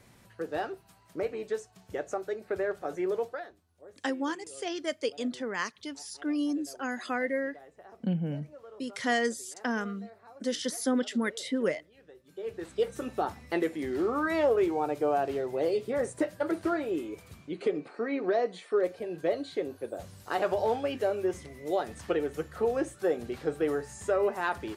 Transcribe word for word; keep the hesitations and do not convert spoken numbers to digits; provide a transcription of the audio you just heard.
For them, maybe just get something for their fuzzy little friend. I want to say that the interactive screens are harder mm-hmm. because um, there's just so much more to it. You gave this gift some thought. And if you really want to go out of your way, here's tip number three. You can pre-reg for a convention for them. I have only done this once, but it was the coolest thing because they were so happy.